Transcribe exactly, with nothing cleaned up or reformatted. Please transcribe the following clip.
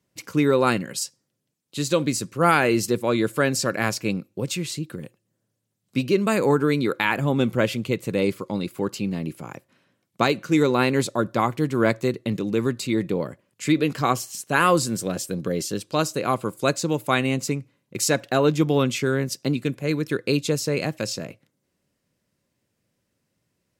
clear aligners. Just don't be surprised if all your friends start asking, what's your secret? Begin by ordering your at-home impression kit today for only fourteen ninety-five dollars. Byte clear aligners are doctor-directed and delivered to your door. Treatment costs thousands less than braces, plus they offer flexible financing, accept eligible insurance, and you can pay with your H S A F S A.